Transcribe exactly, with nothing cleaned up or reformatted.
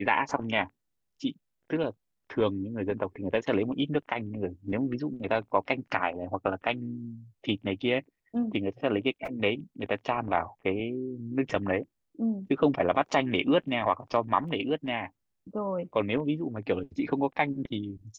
giã xong nha chị, tức là thường những người dân tộc thì người ta sẽ lấy một ít nước canh, rồi nếu ví dụ người ta có canh cải này hoặc là canh thịt này kia ấy, ừ, thì người ta sẽ lấy cái canh đấy người ta chan vào cái nước chấm đấy, ừ. chứ không phải là vắt chanh để ướt nha, hoặc là cho mắm để ướt nha. Rồi. Còn nếu ví dụ mà kiểu chị không có canh thì